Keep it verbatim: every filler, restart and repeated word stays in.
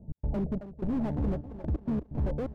and to lihat